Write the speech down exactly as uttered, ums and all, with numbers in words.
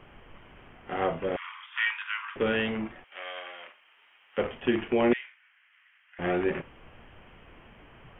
I've uh, seen everything uh, up to two twenty. Uh,